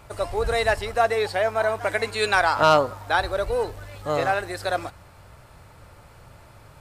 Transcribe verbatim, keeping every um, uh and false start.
ఒక కూతురైన సీతాదేవి స్వయంవరం ప్రకటించి ఉన్నారా? దాని కొరకు జనాలను తీసుకురమ్మ.